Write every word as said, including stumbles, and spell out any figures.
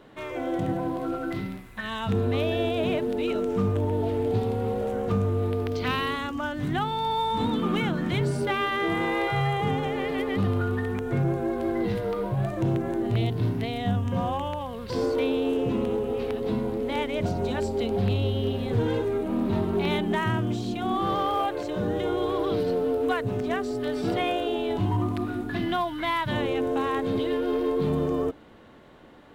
I may be a fool, time alone will decide. Let them all say that it's just a game, and I'm sure to lose, but just the same, no matter if I do.